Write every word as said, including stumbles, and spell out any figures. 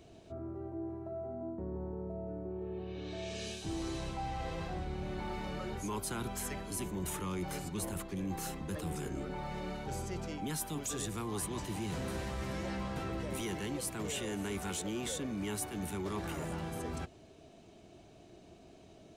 Mozart, Sigmund Freud, Gustav Klimt, Beethoven. Miasto przeżywało złoty wiek. Wiedeń stał się najważniejszym miastem w Europie.